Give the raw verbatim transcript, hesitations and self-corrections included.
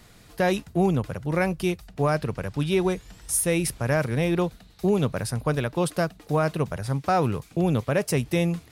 Tay, uno para Purranque, cuatro para Puyehue, seis para Río Negro, uno para San Juan de la Costa, cuatro para San Pablo, uno para Chaitén,